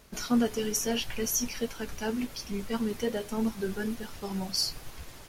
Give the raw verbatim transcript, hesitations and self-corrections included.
Un train d'atterrissage classique rétractable qui lui permettait d'atteindre de bonnes performances.